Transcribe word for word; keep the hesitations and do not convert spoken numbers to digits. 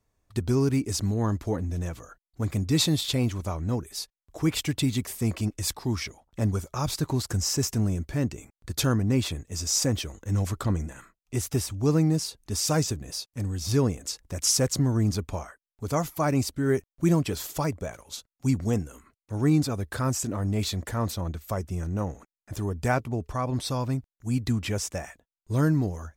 Debility is more important than ever. When conditions change without notice, quick strategic thinking is crucial. And with obstacles consistently impending, determination is essential in overcoming them. It's this willingness, decisiveness, and resilience that sets Marines apart. With our fighting spirit, we don't just fight battles, we win them. Marines are the constant our nation counts on to fight the unknown. And through adaptable problem solving, we do just that. Learn more